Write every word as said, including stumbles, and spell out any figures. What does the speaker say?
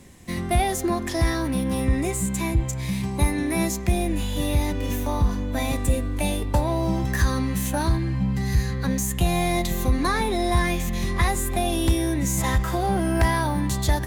There's more clowning in this tent than there's been here before. Where did they all come from? I'm scared for my life as they unicycle around, juggling